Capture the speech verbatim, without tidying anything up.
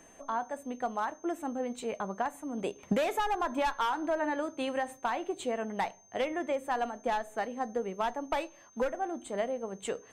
ఆకస్మిక మార్పులు సంభవించే అవకాశం ఉంది. దేశాల మధ్య ఆందోళనలు తీవ్ర స్థాయికి చేరనున్నాయి. రెండు దేశాల మధ్య సరిహద్దు వివాదంపై గొడవలు చెలరేగవచ్చు.